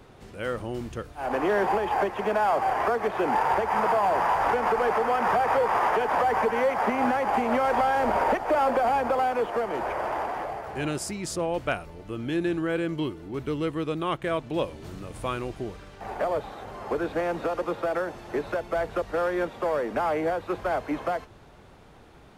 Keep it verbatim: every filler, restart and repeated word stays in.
their home turf. And here's Lish pitching it out. Ferguson taking the ball, spins away from one tackle, gets back to the eighteen, nineteen yard line, hit down behind the line of scrimmage. In a seesaw battle, the men in red and blue would deliver the knockout blow in the final quarter. Ellis with his hands under the center, his setbacks up Perry and Story. Now he has the snap. He's back.